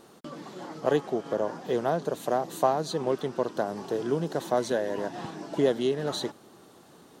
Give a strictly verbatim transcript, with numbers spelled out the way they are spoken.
Recupero è un'altra fra- fase molto importante, l'unica fase aerea. Qui avviene la sequenza